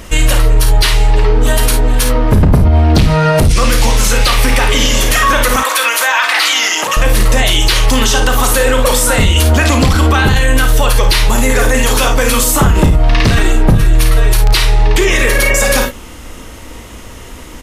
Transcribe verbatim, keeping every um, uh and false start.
Não me contes, então fica aí. Lembra pra que não vai a cair. Everyday, tu não já tá fazendo o que eu sei. Lento no que parar na foto. Maneira tenho rap no sangue.